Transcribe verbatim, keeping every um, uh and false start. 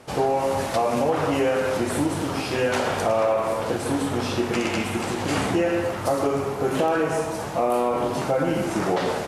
то многие присутствующие, присутствующие при Иисусе Христе как бы пытались утихомирить его.